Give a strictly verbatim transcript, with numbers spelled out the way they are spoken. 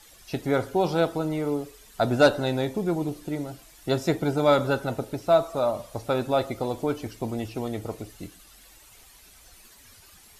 В четверг тоже я планирую. Обязательно и на ютубе будут стримы. Я всех призываю обязательно подписаться, поставить лайк и колокольчик, чтобы ничего не пропустить.